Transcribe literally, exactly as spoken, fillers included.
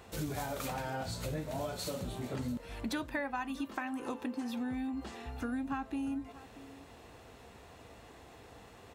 who had it last. I think all that stuff is becoming... Joe Paravati, he finally opened his room for room hopping.